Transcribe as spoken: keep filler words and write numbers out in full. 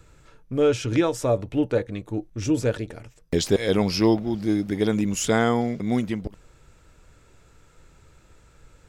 mas realçado pelo técnico José Ricardo. Este era um jogo de, de grande emoção, muito importante.